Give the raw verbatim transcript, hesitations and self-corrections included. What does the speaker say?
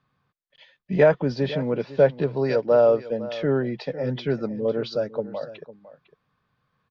The acquisition would effectively allow Venturi to enter the motorcycle market.